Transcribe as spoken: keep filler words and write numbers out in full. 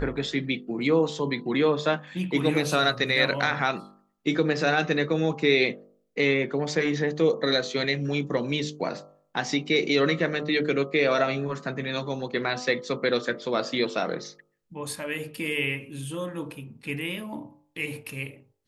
creo que soy bicurioso, bicuriosa, Y y comenzaban a curioso, mira tener, vos. ajá, y comenzaban a tener como que, eh, ¿cómo se dice esto? Relaciones muy promiscuas. Así que, irónicamente, yo creo que ahora mismo están teniendo como que más sexo, pero sexo vacío, ¿sabes? Vos sabés que yo lo que creo es que